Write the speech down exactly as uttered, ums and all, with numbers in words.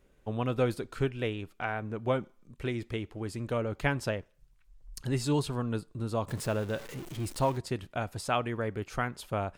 And one of those that could leave and that won't please people is N'Golo Kante. And this is also from Nazar Kinsella that he's targeted uh, for Saudi Arabia transfer